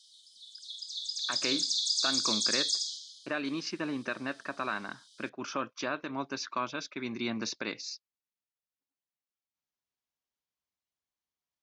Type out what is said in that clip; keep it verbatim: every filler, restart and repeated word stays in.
Aquell, tan concret, era l'inici de la Internet catalana, precursor ja de moltes coses que vindrien després.